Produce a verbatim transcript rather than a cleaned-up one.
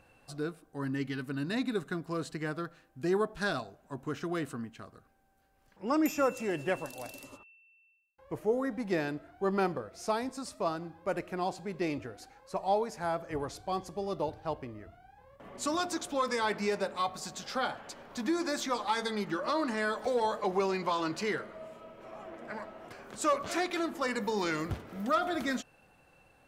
positive or a negative and a negative come close together, they repel or push away from each other. Let me show it to you a different way. Before we begin, remember, science is fun, but it can also be dangerous, so always have a responsible adult helping you. So let's explore the idea that opposites attract. To do this, you'll either need your own hair or a willing volunteer. So take an inflated balloon, rub it against